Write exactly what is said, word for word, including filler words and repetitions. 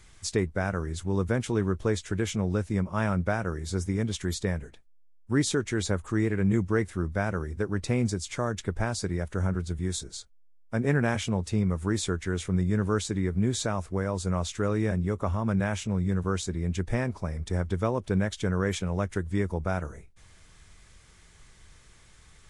State batteries will eventually replace traditional lithium-ion batteries as the industry standard. Researchers have created a new breakthrough battery that retains its charge capacity after hundreds of uses. An international team of researchers from the University of New South Wales in Australia and Yokohama National University in Japan claim to have developed a next-generation electric vehicle battery.